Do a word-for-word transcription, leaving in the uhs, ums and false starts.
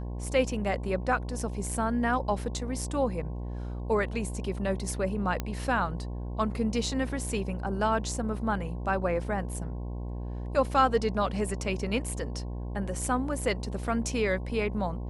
stating that the abductors of his son now offered to restore him, or at least to give notice where he might be found, on condition of receiving a large sum of money by way of ransom. Your father did not hesitate an instant, and the sum was sent to the frontier of Piedmont